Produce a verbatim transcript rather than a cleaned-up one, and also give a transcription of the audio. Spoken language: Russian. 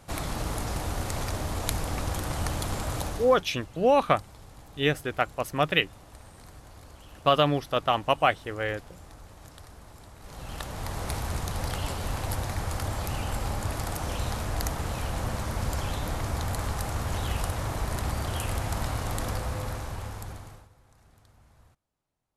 Очень плохо, если так посмотреть. Потому что там попахивает